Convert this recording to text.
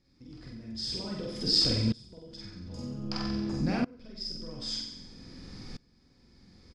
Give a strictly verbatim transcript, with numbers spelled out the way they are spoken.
You can then slide off the stainless bolt handle. Now replace the brass